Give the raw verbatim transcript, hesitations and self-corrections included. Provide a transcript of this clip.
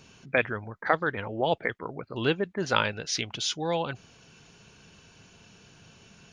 bedroom were covered in a wallpaper with a livid design that seemed to swirl and